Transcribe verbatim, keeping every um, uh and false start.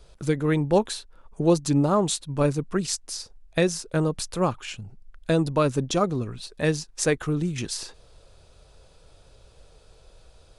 The green box was denounced by the priests as an obstruction and by the jugglers as sacrilegious.